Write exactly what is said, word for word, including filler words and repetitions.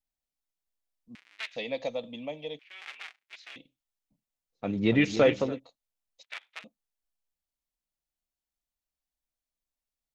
sayına kadar bilmen gerekiyor ama şey, hani yedi yüz sayfalık